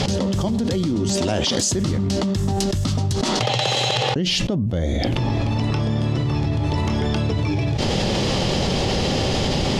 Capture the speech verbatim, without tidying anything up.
دوت كوم دوت إيه يو سلاش السريع. اشطب.